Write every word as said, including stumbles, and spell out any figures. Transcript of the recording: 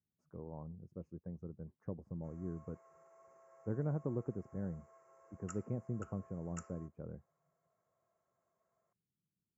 go on, especially things that have been troublesome all year. But they're going to have to look at this pairing because they can't seem to function alongside each other.